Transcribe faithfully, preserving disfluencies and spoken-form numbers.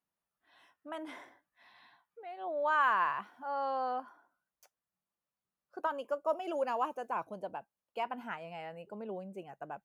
มัน ไม่รู้อะ เออ คือตอนนี้ก็ ก็ไม่รู้นะว่า จะ จากคุณจะแบบแก้ปัญหายังไง อันนี้ก็ไม่รู้จริง ๆ อะ แต่แบบ